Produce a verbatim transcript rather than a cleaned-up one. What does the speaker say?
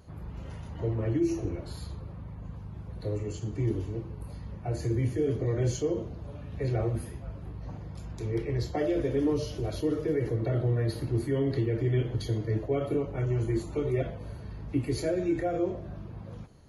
con mayúsculas, en todos los sentidos, ¿no? Al servicio del progreso es la ONCE. Eh, en España tenemos la suerte de contar con una institución que ya tiene ochenta y cuatro años de historia y que se ha dedicado